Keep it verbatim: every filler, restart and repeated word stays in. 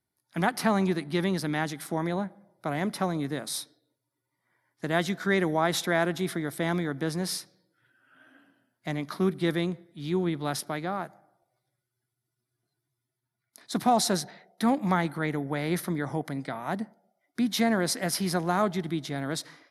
I'm not telling you that giving is a magic formula, but I am telling you this, that as you create a wise strategy for your family or business and include giving, you will be blessed by God. So Paul says, don't migrate away from your hope in God. Be generous as he's allowed you to be generous.